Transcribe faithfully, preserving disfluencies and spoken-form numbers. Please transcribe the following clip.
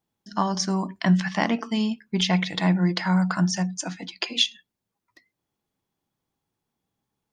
also emphatically rejected ivory tower concepts of education.